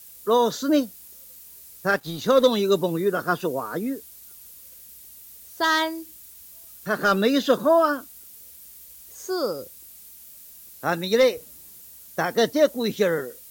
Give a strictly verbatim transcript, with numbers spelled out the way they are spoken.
老师呢，他既晓懂一个朋友了，还说外语。三，他还没说好啊。四，还没嘞，大概再过一些儿，